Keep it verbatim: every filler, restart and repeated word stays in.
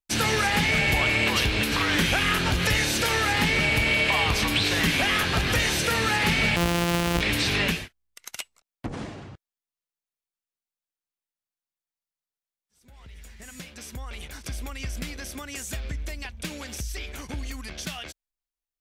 And I made this money, this money is me, this money is everything I do and see. Who you to judge?